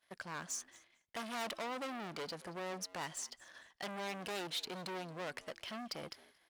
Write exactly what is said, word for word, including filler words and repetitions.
the class. They had all they needed of the world's best and were engaged in doing work that counted.